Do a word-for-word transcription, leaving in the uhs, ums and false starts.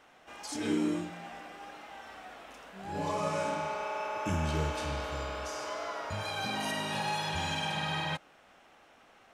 two, one, injection.